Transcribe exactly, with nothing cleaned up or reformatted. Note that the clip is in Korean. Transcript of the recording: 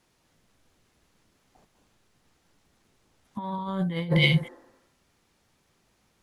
아 네네.